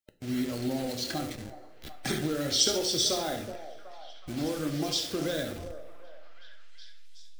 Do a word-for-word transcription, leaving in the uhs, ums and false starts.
We need a lawless country. We're a civil society. An order must prevail.